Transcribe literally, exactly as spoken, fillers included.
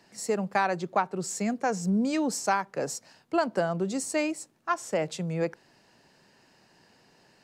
ser um cara de quatrocentas mil sacas, plantando de seis a sete mil hectares.